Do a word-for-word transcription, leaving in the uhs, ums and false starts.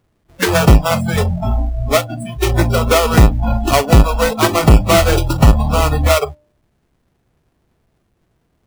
Like I said, like the T V bitch, I'm direct. I wanna rate, I might just buy that. I'm around and got a